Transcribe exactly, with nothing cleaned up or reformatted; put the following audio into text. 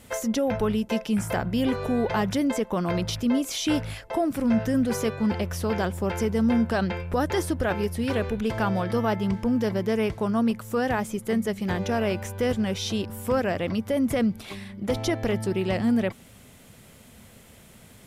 geopolitic instabil, cu agenți economici timizi și confruntându-se cu un exod al forței de muncă. Poate supraviețui Republica Moldova din punct de vedere economic fără asistență financiară externă și fără remitențe? De ce prețurile în Republica